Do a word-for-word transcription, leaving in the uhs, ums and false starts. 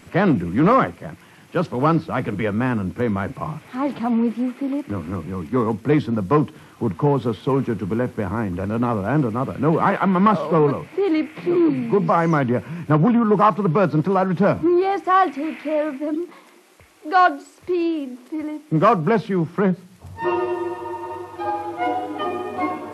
Can do. You know I can. Just for once, I can be a man and play my part. I'll come with you, Philip. No, no, no. Your place in the boat would cause a soldier to be left behind, and another, and another. No, I, I must oh, go alone. Philip, please. Goodbye, my dear. Now, will you look after the birds until I return? Yes, I'll take care of them. Godspeed, Philip. God bless you, Frith.